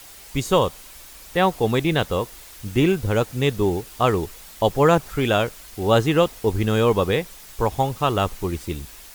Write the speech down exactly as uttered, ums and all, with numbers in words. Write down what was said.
পিছত তেওঁ কমেডী নাটক দিল ধড়কনে দো আৰু অপৰাধ থ্ৰিলাৰ ৱাজিৰত অভিনয়ৰ বাবে প্ৰশংসা লাভ কৰিছিল।